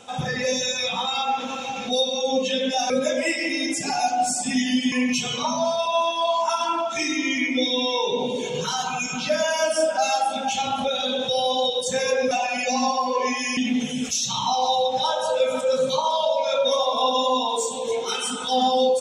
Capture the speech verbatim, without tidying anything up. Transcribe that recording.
موجب نمی ترسیم که ما حقیم و هرگز از کف باطل نیاییم. شهادت افتخار ماست از